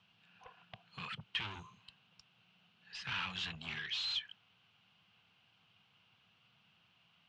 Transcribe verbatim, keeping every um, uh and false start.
of two thousand years.